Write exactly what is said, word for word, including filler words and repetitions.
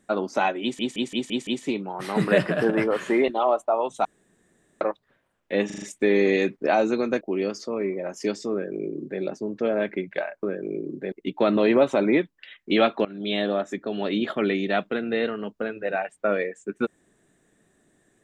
usadísimo, no, hombre, ¿qué te digo? Sí, no, estaba usado. Este, haz de cuenta curioso y gracioso del, del asunto era que ca- del, del- y cuando iba a salir, iba con miedo, así como, híjole, ¿irá a prender o no prenderá esta vez?